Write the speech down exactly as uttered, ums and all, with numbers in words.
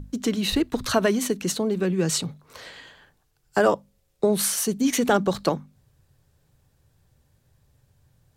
quitté l'I F E pour travailler cette question de l'évaluation. Alors, on s'est dit que c'était important.